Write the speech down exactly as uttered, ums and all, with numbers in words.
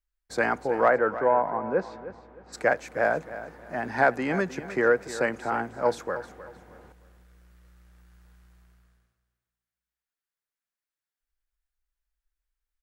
example, write or draw on this sketch pad and have the image appear at the same time elsewhere.